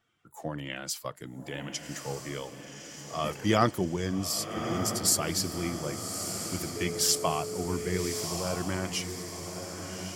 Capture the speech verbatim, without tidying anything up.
corny ass fucking Damage Control heel. Uh, Bianca wins and wins decisively, like with a big spot over Bayley for the ladder match.